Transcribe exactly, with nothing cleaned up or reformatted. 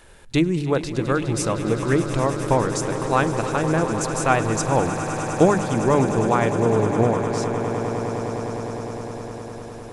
Daily he went to divert himself in the great dark forest that climbed the high mountains beside his home, or he roamed the wide rolling moors.